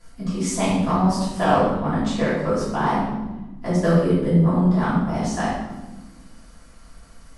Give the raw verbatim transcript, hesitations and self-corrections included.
and he sank, almost fell, on a chair close by, as though he had been mown down by a cyclone.